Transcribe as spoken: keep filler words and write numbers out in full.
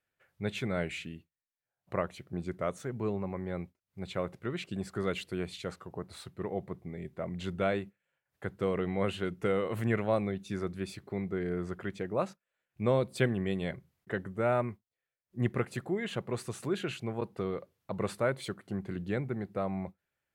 начинающий практик медитации был на момент начала этой привычки. Не сказать, что я сейчас какой-то суперопытный там джедай, который может э, в нирвану идти за две секунды закрытия глаз. Но, тем не менее, когда не практикуешь, а просто слышишь, ну вот э, обрастает все какими-то легендами, там